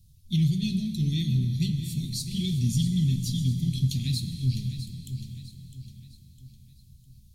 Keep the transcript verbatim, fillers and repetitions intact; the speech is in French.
Il revient donc au héros Rick Fox, pilote des Illuminati, de contrecarrer ce projet.